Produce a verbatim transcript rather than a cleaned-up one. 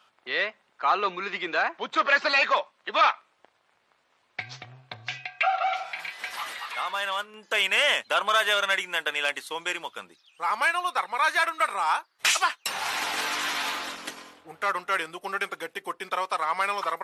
ఏ కాల్లో ముళ్ళు దిగిందా? పుచ్చు ప్రశ్న లేకో ఇవ్వ. రామాయణం అంతా అయినే ధర్మరాజు ఎవరని అడిగిందంట నీలాంటి సోంబేరి మొక్కంది. రామాయణంలో ధర్మరాజు ఆడుంటాడు రా. ఉంటాడు ఉంటాడు ఎందుకు ఉండడు? ఇంత గట్టి కొట్టిన తర్వాత రామాయణంలో ధర్మ